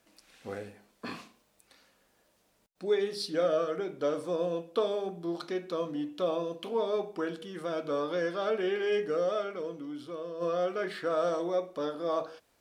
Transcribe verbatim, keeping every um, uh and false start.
Ouais. Poessial d'avant, tambour qu'est en mi-temps, trois poêles qui va d'oreille, allez les gars, allons-nous-en à la chao à para.